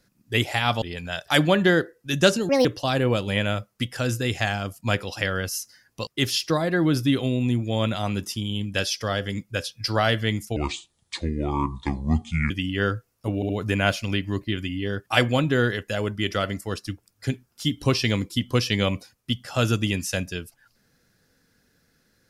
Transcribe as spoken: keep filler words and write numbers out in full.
they have in that. I wonder, it doesn't really apply to Atlanta because they have Michael Harris. But if Strider was the only one on the team that's driving, that's driving force toward the Rookie of the Year award, the National League Rookie of the Year, I wonder if that would be a driving force to keep pushing him and keep pushing him because of the incentive.